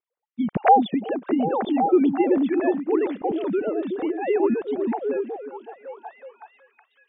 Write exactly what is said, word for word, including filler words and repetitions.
Il prend ensuite la présidence du Comité national pour l'expansion de l'industrie aéronautique des fleuves.